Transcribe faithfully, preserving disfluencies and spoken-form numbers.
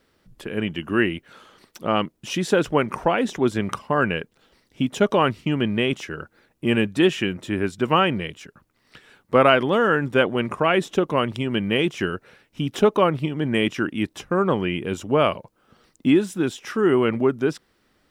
to any degree. Um, she says when Christ was incarnate, he took on human nature in addition to his divine nature. But I learned that when Christ took on human nature, he took on human nature eternally as well. Is this true, and would this